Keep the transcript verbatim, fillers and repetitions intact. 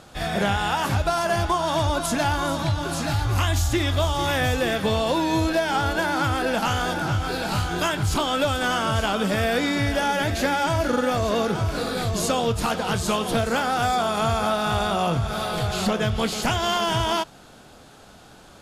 رهبر مطلق هشتی قائل قول انا الحق قتال نرم حیدر کرار ذاتت از ذات رب شده مشتاق